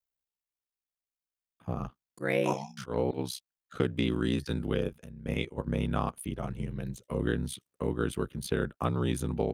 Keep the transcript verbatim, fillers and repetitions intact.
Huh. Great. Oh, Trolls could be reasoned with and may or may not feed on humans. Ogres ogres were considered unreasonable